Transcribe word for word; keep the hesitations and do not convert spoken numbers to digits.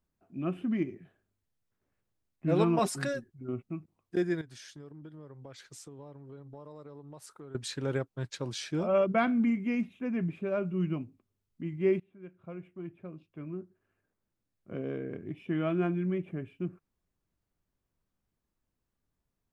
Nasıl bir Elon düzen olmayı Musk'ı düşünüyorsun? dediğini düşünüyorum. Bilmiyorum başkası var mı? Benim bu aralar Elon Musk öyle bir şeyler yapmaya çalışıyor. Ee, Ben Bill Gates'le de bir şeyler duydum. Bill Gates'le de karışmaya çalıştığını, e, işte yönlendirmeye çalıştığını